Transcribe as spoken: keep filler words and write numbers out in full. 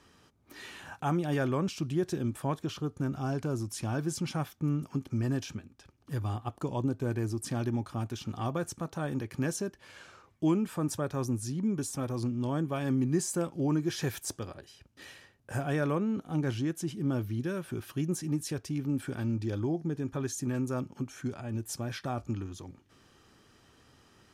Ami Ayalon studierte im fortgeschrittenen Alter Sozialwissenschaften und Management. Er war Abgeordneter der Sozialdemokratischen Arbeitspartei in der Knesset und von zweitausendsieben bis zweitausendneun war er Minister ohne Geschäftsbereich. Herr Ayalon engagiert sich immer wieder für Friedensinitiativen, für einen Dialog mit den Palästinensern und für eine Zwei-Staaten-Lösung.